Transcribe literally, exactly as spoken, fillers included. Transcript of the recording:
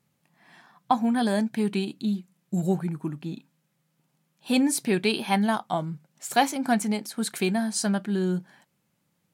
og hun har lavet en P H D i urogynækologi. Hendes P H D handler om stressinkontinens hos kvinder, som er blevet